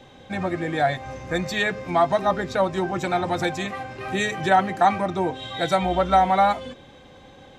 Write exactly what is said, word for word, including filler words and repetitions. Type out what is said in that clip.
बघितलेली आहे। त्यांची एक माफक अपेक्षा होती उपोषणाला बसायची की जे आम्ही काम करतो त्याचा मोबदला आम्हाला